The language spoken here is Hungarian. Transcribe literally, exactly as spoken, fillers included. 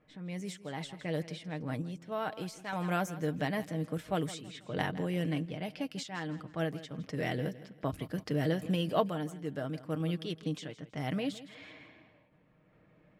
és ami az iskolások előtt is meg van nyitva, és számomra az a döbbenet, amikor falusi iskolából jönnek gyerekek, és állunk a paradicsomtő előtt, paprikatő előtt, még abban az időben, amikor mondjuk épp nincs rajta termés,